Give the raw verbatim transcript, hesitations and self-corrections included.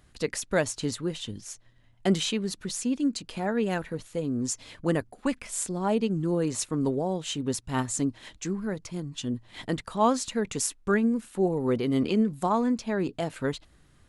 had expressed his wishes, and she was proceeding to carry out her things when a quick sliding noise from the wall she was passing drew her attention and caused her to spring forward in an involuntary effort